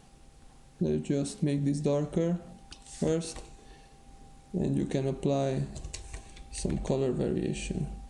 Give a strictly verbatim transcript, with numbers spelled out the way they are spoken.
Let's just make this darker first, and you can apply some color variation.